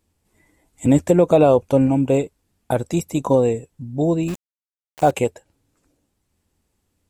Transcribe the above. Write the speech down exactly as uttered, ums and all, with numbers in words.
En este local adoptó el nombre artístico de Buddy Hackett.